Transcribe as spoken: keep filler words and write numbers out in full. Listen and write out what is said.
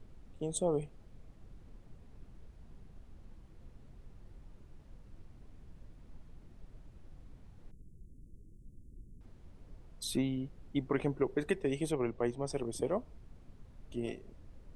quién sabe. Sí, y por ejemplo, ¿ves que te dije sobre el país más cervecero? Que